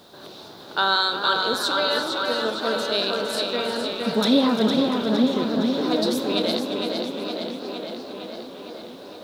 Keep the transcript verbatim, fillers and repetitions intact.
Um, on Instagram, I'm going to say Instagram. Why haven't I? I just made it.